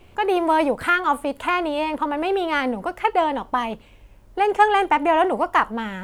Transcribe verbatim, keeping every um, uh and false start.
ก็ดีเมอร์อยู่ข้างออฟฟิศแค่นี้เองพอมันไม่มีงานหนูก็แค่เดินออกไปเล่นเครื่องเล่นแป๊บเดียวแล้วหนูก็กลับมา